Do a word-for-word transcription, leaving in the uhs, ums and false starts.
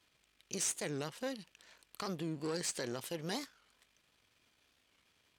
I stella for. Kan du gå i stella for meg?